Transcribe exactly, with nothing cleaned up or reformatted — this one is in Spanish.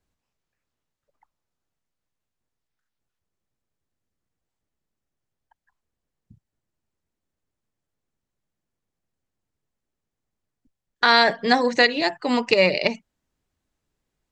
Ah, nos gustaría como que